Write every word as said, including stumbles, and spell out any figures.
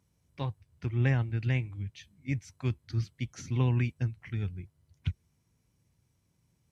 taught to learn the language, it's good to speak slowly and clearly.